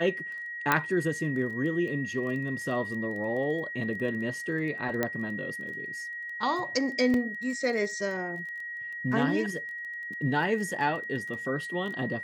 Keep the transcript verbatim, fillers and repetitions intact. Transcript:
like actors that seem to be really enjoying themselves in the role and a good mystery, I'd recommend those movies. Oh, and and you said it's uh Knives Knives Out is the first one. I definitely